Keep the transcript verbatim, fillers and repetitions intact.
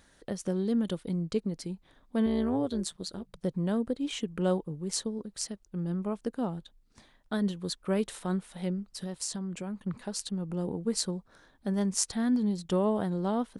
as the limit of indignity when an ordinance was up that nobody should blow a whistle except a member of the guard, and it was great fun for him to have some drunken customer blow a whistle and then stand in his door and laugh